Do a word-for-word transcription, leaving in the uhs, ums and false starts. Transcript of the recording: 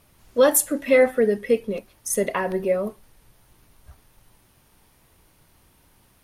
"Let's prepare for the picnic," said Abigail.